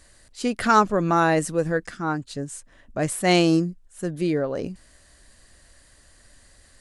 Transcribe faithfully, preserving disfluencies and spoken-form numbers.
She compromised with her conscience by saying severely,